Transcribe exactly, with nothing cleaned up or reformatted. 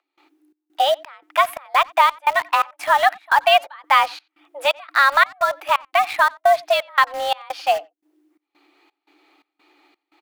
এই টাটকা সালাডটা যেন এক ঝলক সতেজ বাতাস, যেটা আমার মধ্যে একটা সন্তুষ্টির ভাব নিয়ে আসে।